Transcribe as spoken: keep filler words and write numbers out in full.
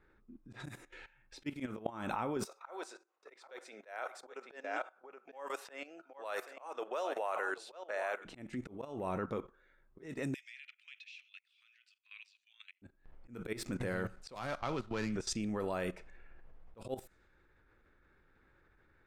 speaking of the wine, I was I was expecting that would have been that would have been more of a thing, more like thing. oh the well like, water's oh, the well bad, water. we can't drink the well water, but it, and they made it a point to show like hundreds of bottles of wine in the basement there. So I I was waiting the scene where like the whole